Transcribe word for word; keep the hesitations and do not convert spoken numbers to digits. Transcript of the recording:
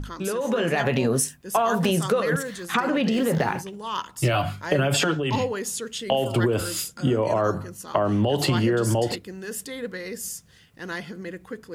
global revenues of these goods. How do we deal with that? Yeah, and I've certainly involved with you know our our multi-year, multi. In this database, and I have made a quick